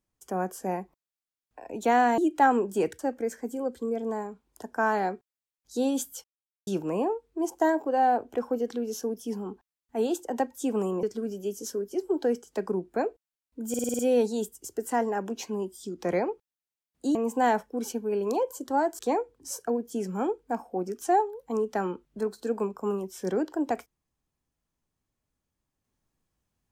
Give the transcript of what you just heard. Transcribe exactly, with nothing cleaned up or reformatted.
ситуация. Я... И там детка происходила примерно такая. Есть адаптивные места, куда приходят люди с аутизмом, а есть адаптивные люди, дети с аутизмом, то есть это группы, где есть специально обученные тьюторы. И, не знаю, в курсе вы или нет, ситуации с аутизмом находятся, они там друг с другом коммуницируют, контактируют.